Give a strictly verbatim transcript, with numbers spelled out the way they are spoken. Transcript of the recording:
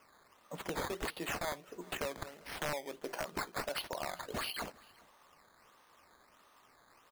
of the fifty-five who children, four would become successful artists.